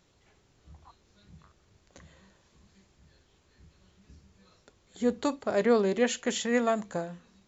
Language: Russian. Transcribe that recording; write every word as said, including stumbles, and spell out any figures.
ютуб орел и решка шри ланка